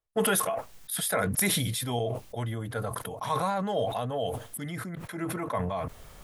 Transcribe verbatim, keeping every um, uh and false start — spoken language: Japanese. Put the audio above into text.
本当ですか？そしたらぜひ一度ご利用いただくと、羽賀のあの、ふにふにプルプル感が